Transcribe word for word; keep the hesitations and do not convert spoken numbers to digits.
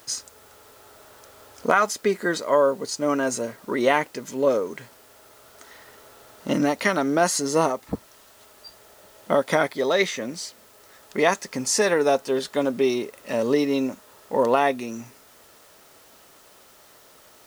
Loudspeakers are what's known as a reactive load, and that kind of messes up our calculations. We have to consider that there's going to be a leading or lagging